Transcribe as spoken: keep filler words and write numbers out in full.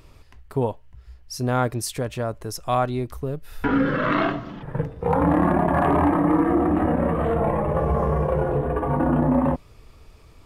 Cool. So now I can stretch out this audio clip.